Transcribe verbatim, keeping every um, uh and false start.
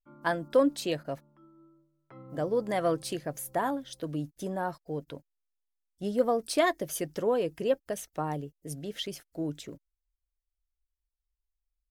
Антон Чехов. Голодная волчиха встала, чтобы идти на охоту. Ее волчата все трое крепко спали, сбившись в кучу.